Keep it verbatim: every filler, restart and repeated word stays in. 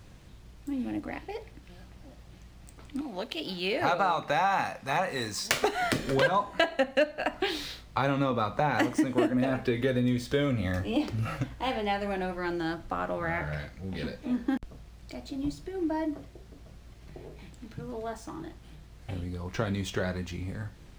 Oh, you want to grab it? Oh, look at you. How about that? That is, well, I don't know about that. Looks like we're going to have to get a new spoon here. Yeah. I have another one over on the bottle rack. All right, we'll get it. Got your new spoon, bud. You put a little less on it. There we go. We'll try a new strategy here.